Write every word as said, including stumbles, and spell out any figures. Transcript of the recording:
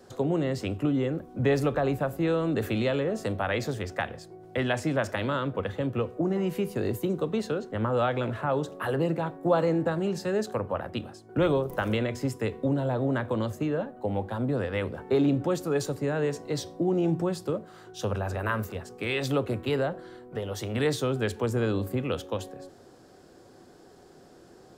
comunes incluyen deslocalización de filiales en paraísos fiscales. En las Islas Caimán, por ejemplo, un edificio de cinco pisos llamado Agland House alberga cuarenta mil sedes corporativas. Luego, también existe una laguna conocida como cambio de deuda. El impuesto de sociedades es un impuesto sobre las ganancias, que es lo que queda de los ingresos después de deducir los costes.